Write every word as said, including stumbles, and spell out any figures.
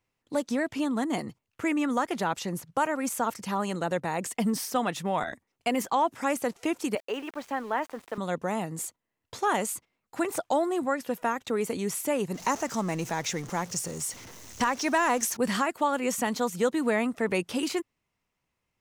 Like European linen, premium luggage options, buttery soft Italian leather bags, and so much more. And is all priced at fifty to eighty percent less than similar brands. Plus, Quince only works with factories that use safe and ethical manufacturing practices. Pack your bags with high-quality essentials you'll be wearing for vacation.